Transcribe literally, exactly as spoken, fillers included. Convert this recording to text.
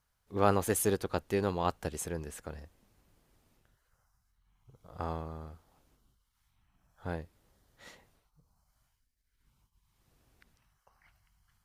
上乗せするとかっていうのもあったりするんですかね。ああー、はい。